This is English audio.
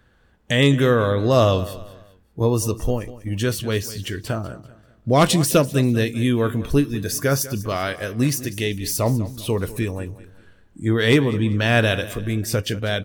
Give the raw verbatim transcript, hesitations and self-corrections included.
anger or love, what was the point? You just wasted your time. Watching something that you are completely disgusted by, at least it gave you some sort of feeling. You were able to be mad at it for being such a bad